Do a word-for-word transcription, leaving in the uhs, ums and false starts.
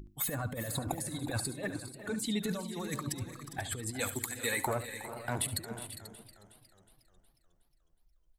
pour faire appel à son conseiller personnel, comme s'il était dans le bureau d'à côté. À choisir, vous préférez quoi? Un tuto?